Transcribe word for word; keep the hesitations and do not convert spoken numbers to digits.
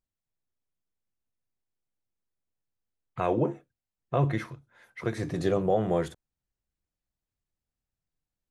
Ah ouais? Ah ok, je crois. Je crois que c'était Jalen Brown, moi. Je-